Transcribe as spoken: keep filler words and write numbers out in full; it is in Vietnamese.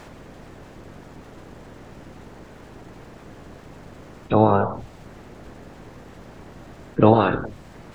Đúng rồi, đúng rồi.